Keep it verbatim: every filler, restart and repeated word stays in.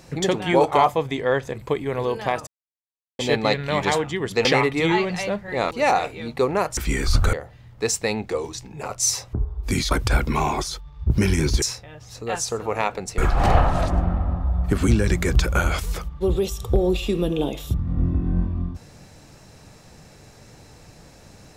It took you off of the earth and put you in a little no. plastic and ship, then like you know, how would you respond? Shocked you, you and I, stuff? Yeah, yeah, you. you go nuts. Years ago, this thing goes nuts. These wiped out Mars, millions. Yes, so that's sort of what happens here. If we let it get to Earth, we'll risk all human life.